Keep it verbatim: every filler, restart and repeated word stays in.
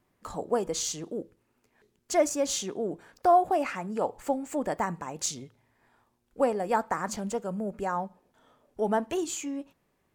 口味的食物，这些食物都会含有丰富的蛋白质。为了要达成这个目标，我们必须